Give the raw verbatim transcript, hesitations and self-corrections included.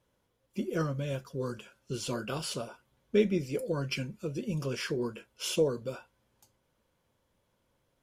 The Aramaic word "zardasa" may be the origin of the English word "sorb".